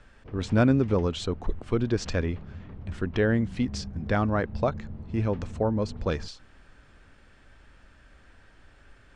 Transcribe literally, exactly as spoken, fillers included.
There was none in the village so quick-footed as Teddy, and for daring feats and downright pluck, he held the foremost place.